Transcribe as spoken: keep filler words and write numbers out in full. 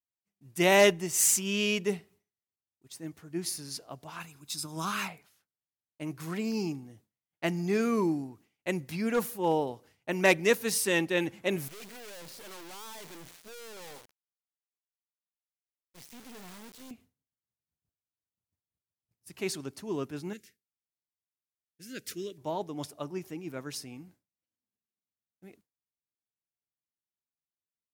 dead seed, which then produces a body which is alive and green and new and beautiful and magnificent and, and vigorous and alive and full. You see the analogy? It's the case with a tulip, isn't it? Isn't a tulip bulb the most ugly thing you've ever seen? I mean,